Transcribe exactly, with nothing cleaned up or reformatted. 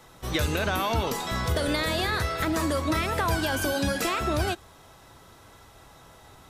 Dần nữa đâu. Từ nay á anh không được máng câu vào xuồng người khác nữa.